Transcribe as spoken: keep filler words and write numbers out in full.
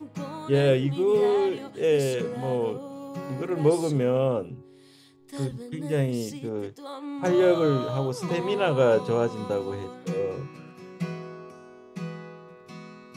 예, 이거 예, 뭐 이거를 먹으면 그 굉장히 그 활력을 하고 스태미나가 좋아진다고 해서